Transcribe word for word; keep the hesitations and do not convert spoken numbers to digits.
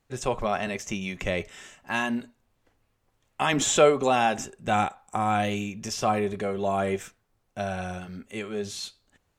to talk about N X T U K, and I'm so glad that I decided to go live. Um, it was